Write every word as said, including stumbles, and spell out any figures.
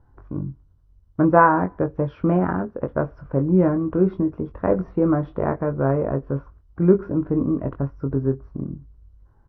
Man sagt, dass der Schmerz, etwas zu verlieren, durchschnittlich drei bis viermal stärker sei als das Glücksempfinden, etwas zu besitzen.